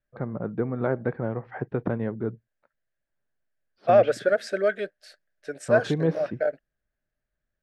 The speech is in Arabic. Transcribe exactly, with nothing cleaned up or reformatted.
كان مقدمه اللاعب ده كان هيروح في حتة تانية بجد. بس اه مش بس في نفس الوقت هو في تنساش نيمار ميسي. كان.